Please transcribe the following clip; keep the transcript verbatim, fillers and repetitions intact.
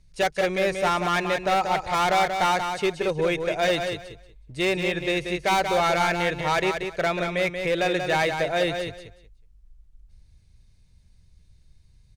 चक्र में सामान्यतः अठारह टा छिद्र होइत अछि जे निर्देशिका द्वारा निर्धारित क्रम में खेलल जाइत अछि।